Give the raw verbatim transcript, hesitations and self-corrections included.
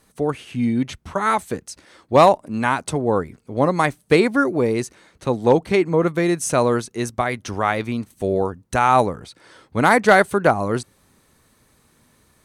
for huge profits? Well, not to worry. One of my favorite ways to locate motivated sellers is by driving for dollars. When I drive for dollars,